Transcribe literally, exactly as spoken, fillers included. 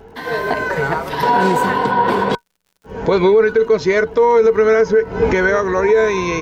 Pues muy bonito el concierto, es la primera vez que veo a Gloria y